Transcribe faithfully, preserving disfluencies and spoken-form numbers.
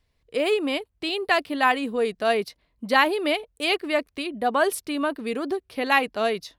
एहिमे तीनटा खिलाड़ी होइत अछि जाहिमे एक व्यक्ति डबल्स टीमक विरुद्ध खेलायत अछि।